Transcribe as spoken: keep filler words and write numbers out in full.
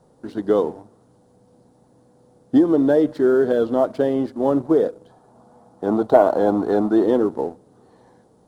years ago. Human nature has not changed one whit in the time in, in the interval.